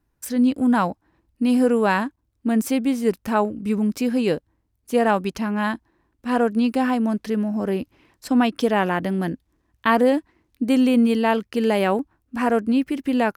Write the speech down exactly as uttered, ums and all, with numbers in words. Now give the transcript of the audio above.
नि उनाव, नेहरूआ मोनसे बिजिरथाव बिबुंथि होयो, जेराव बिथाङा भारतनि गाहाय मन्थ्रि महरै समायखिरा लादोंमोन आरो दिल्लीनि लाल किल्लायाव भारतनि फिरफिलाखौ